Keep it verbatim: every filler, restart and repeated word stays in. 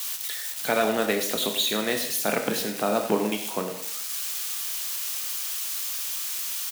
Cada una de estas opciones está representada por un icono.